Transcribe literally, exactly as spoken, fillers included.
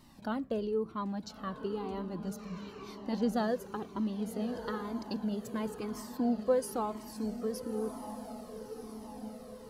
Can't tell you how much happy I am with this product. The results are amazing and it makes my skin super soft, super smooth.